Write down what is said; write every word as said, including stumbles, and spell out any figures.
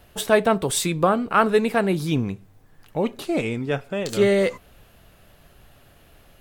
πώς θα ήταν το σύμπαν αν δεν είχαν γίνει. Οκ, okay, ενδιαφέρον. Και